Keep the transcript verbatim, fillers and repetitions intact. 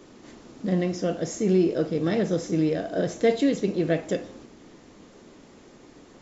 The next one a silly okay mine also silly a statue is being erected